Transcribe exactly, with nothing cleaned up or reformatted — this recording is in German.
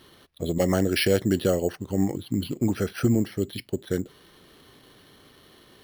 Also, bei meinen Recherchen bin ich ja darauf gekommen, es müssen ungefähr fünfundvierzig Prozent